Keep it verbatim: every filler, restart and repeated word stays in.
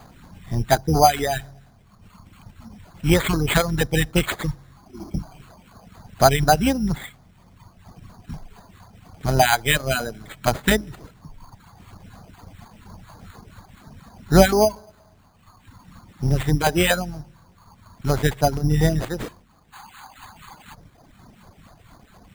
en Tacubaya, y eso lo usaron de pretexto para invadirnos con la guerra de los pasteles. Luego nos invadieron los estadounidenses